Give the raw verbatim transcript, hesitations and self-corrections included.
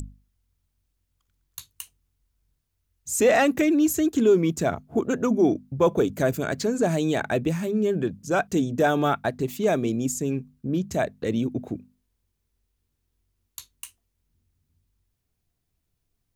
Sai an kai nisan kilomita huɗu ɗigo bakwai kafin a canza hanya a bi hanyar da za ta yi dama a tafiya mai nisan mita ɗari uku.